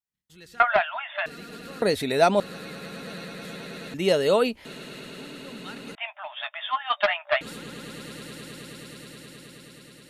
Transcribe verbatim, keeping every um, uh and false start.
Les habla Luis. Si le damos el día de hoy Marketing Plus, episodio treinta.